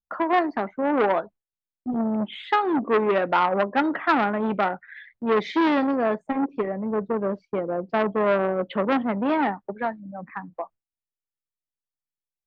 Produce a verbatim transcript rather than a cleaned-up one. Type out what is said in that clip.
科幻小说我，嗯，上个月吧，我刚看完了一本，也是那个《三体》的那个作者写的，叫做《球状闪电》，我不知道你有没有看过。